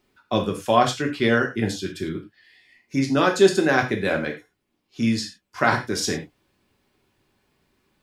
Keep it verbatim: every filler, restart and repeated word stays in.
of the Foster Care Institute. He's not just an academic, he's practicing.